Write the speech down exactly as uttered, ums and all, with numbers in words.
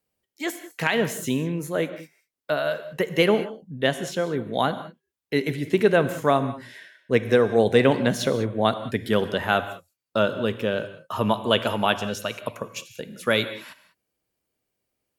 just kind of seems like uh, they, they don't necessarily want. If you think of them from like their role, they don't necessarily want the guild to have uh, like a homo- like a homogenous like approach to things, right?